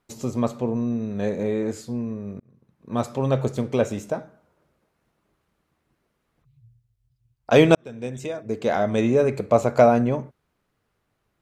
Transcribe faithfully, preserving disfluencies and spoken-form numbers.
esto es más por un, eh, es un, más por una cuestión clasista. Hay una tendencia de que a medida de que pasa cada año,